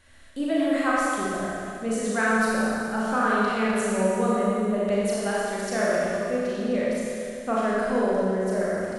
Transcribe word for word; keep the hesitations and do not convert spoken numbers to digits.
Even her housekeeper, Missus Rounswell, a fine, handsome old woman who had been Sir Leicester's servant for fifty years, thought her cold and reserved.